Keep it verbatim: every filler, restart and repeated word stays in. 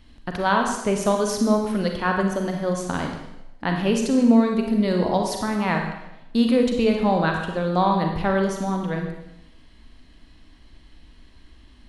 At last they saw the smoke from the cabins on the hillside, and hastily mooring the canoe, all sprang out, eager to be at home after their long and perilous wandering.